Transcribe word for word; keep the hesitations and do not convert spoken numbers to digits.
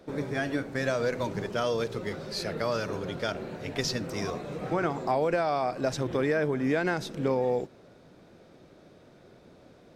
Este año espera haber concretado esto que se acaba de rubricar. ¿En qué sentido? Bueno, ahora las autoridades bolivianas lo